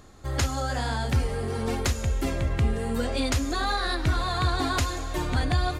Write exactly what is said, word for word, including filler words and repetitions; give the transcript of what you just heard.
Thought of you, you were in my heart, my love